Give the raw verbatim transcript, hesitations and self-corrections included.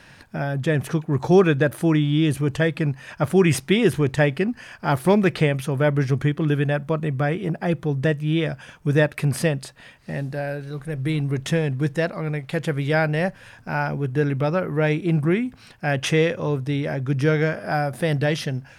Uh, James Cook recorded that forty years were taken, uh, forty spears were taken uh, from the camps of Aboriginal people living at Botany Bay in April that year without consent, and uh, looking at being returned. With that, I'm going to catch up a yarn now uh, with Deadly Brother Ray Ingri, uh, chair of the uh, Gujaga uh, Foundation